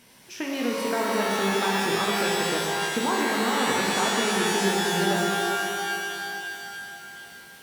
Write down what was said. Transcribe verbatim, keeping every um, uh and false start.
Що міру цікаво зараз американців, але все ж таки, чи може вона стати